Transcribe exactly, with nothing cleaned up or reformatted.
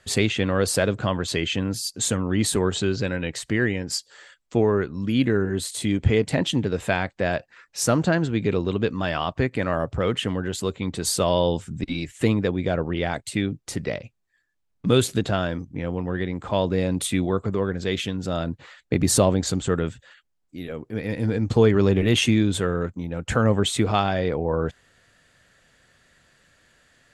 conversation or a set of conversations, some resources and an experience for leaders to pay attention to the fact that sometimes we get a little bit myopic in our approach and we're just looking to solve the thing that we got to react to today. Most of the time, you know, when we're getting called in to work with organizations on maybe solving some sort of, you know, employee related issues, or, you know, turnover's too high, or